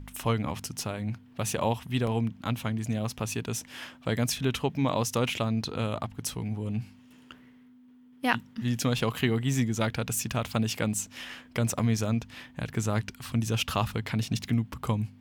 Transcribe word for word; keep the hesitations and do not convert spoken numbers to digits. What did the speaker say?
Folgen aufzuzeigen, was ja auch wiederum Anfang dieses Jahres passiert ist, weil ganz viele Truppen aus Deutschland äh, abgezogen wurden. Ja. Wie, wie zum Beispiel auch Gregor Gysi gesagt hat, das Zitat fand ich ganz, ganz amüsant. Er hat gesagt, von dieser Strafe kann ich nicht genug bekommen.